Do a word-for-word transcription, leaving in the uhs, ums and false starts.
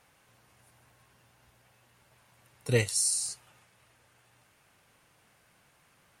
tres